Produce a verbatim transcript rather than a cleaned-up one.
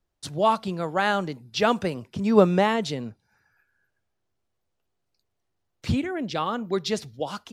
walking around and jumping. Can you imagine? Peter and John were just walk,